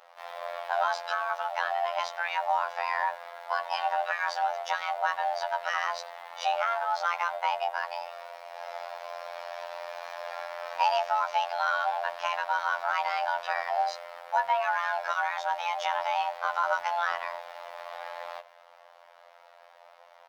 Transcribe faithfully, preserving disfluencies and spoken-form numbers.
The most powerful gun in the history of warfare, but in comparison with giant weapons of the past, she handles like a baby buggy. eighty-four feet long, but capable of right-angle turns, whipping around corners with the agility of a hook and ladder.